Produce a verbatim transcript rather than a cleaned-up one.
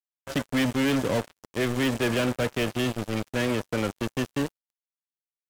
rebuild of every Debian packages using Clang S N of G C C.